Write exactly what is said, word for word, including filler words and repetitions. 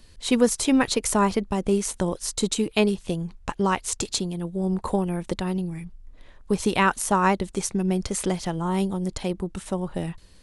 She was too much excited by these thoughts to do anything but light stitching in a warm corner of the dining room, with the outside of this momentous letter lying on the table before her.